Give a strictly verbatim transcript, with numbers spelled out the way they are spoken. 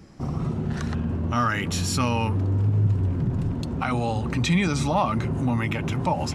All right, so I will continue this vlog when we get to Falls.